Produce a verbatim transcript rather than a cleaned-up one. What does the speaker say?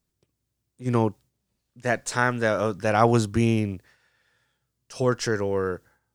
you know, that time that uh, that I was being tortured or